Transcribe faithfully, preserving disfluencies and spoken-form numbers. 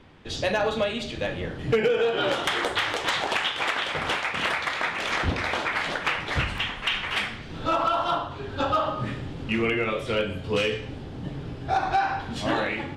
And that was my Easter that year. You want to go outside and play? All right.